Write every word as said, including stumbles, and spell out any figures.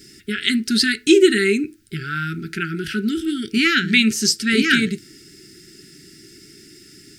Ja, en toen zei iedereen... Ja, maar Kramer gaat nog wel ja. minstens twee ja. keer... Die...